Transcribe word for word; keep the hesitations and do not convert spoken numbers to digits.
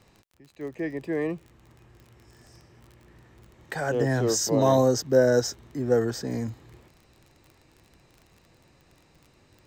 He's still kicking too, ain't he? Goddamn, so smallest bass you've ever seen.